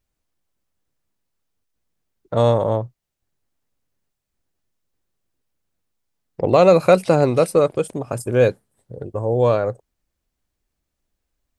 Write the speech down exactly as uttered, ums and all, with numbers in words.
اه اه. والله انا دخلت هندسة قسم حاسبات، اللي هو